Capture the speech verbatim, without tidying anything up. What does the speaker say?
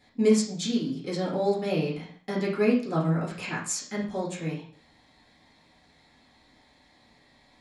Miss G is an old maid and a great lover of cats and poultry.